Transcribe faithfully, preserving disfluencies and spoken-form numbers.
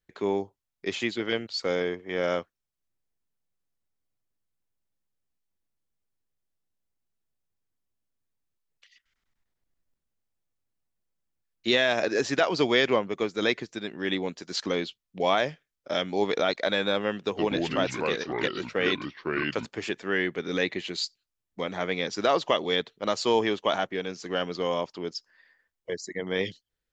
Cool issues with him. So yeah, yeah. uh, See, that was a weird one because the Lakers didn't really want to disclose why. Um, all of it like, and then I remember the The Hornets Hornets tried to tried get get the to get trade, the trade. tried to push it through, but the Lakers just weren't having it. So that was quite weird. And I saw he was quite happy on Instagram as well afterwards, posting a meme.